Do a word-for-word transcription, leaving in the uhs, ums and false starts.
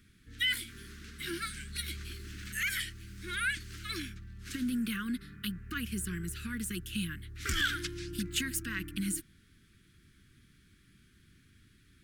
Bending down, I bite his arm as hard as I can. He jerks back and his